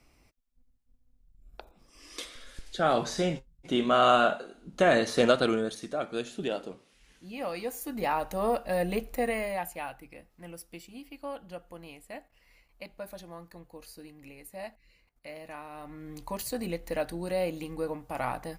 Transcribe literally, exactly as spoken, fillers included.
Ciao, senti, ma te sei andata all'università, cosa hai studiato? Io, io ho studiato eh, lettere asiatiche, nello specifico giapponese, e poi facevo anche un corso di inglese. Era un corso di letterature e lingue comparate.